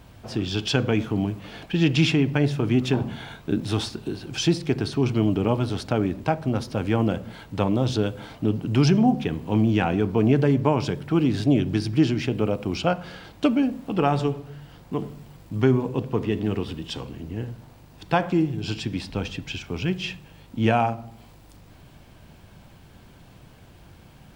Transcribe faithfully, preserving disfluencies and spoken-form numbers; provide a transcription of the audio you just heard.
że trzeba ich umówić. Przecież dzisiaj Państwo wiecie, wszystkie te służby mundurowe zostały tak nastawione do nas, że no, dużym łukiem omijają, bo nie daj Boże, któryś z nich by zbliżył się do ratusza, to by od razu no, był odpowiednio rozliczony. Nie? W takiej rzeczywistości przyszło żyć. Ja